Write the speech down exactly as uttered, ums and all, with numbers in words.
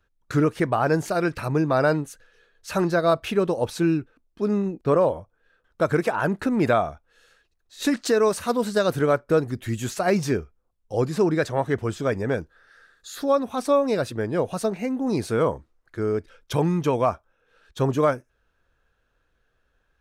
그렇게 많은 쌀을 담을 만한 상자가 필요도 없을 뿐더러 그러니까 그렇게 안 큽니다. 실제로 사도세자가 들어갔던 그 뒤주 사이즈 어디서 우리가 정확하게 볼 수가 있냐면 수원 화성에 가시면요. 화성 행궁이 있어요. 그 정조가 정조가